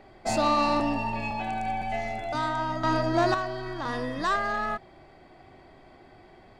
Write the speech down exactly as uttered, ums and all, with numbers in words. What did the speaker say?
Song. La la la la la la.